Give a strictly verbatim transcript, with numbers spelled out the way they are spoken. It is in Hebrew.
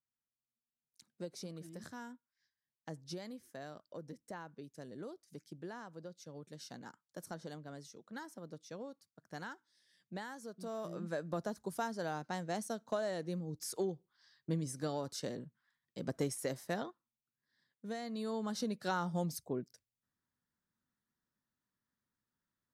וכשהיא okay. נפתחה, אז ג'ניפר הודתה בהתעללות, וקיבלה עבודות שירות לשנה. אתה צריכה לשלם גם איזשהו כנס, עבודות שירות, בקטנה. מאז אותו, okay. ובאותה תקופה של אלפיים ועשר, כל הילדים הוצאו ממסגרות של בתי ספר, ונהיו מה שנקרא הום סקולד.